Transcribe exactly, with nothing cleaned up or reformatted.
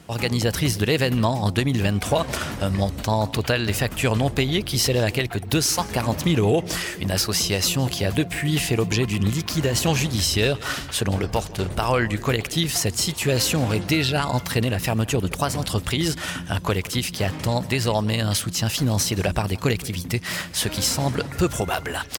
Organisatrice de l'événement en deux mille vingt-trois, un montant total des factures non payées qui s'élève à quelque deux cent quarante mille euros. Une association qui a depuis fait l'objet d'une liquidation judiciaire. Selon le porte-parole du collectif, cette situation aurait déjà entraîné la fermeture de trois entreprises. Un collectif qui attend désormais un soutien financier de la part des collectivités, ce qui semble peu probable.